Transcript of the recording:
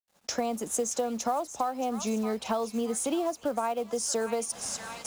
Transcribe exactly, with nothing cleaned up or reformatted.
transit system. Charles Parham Junior tells me the city has provided this service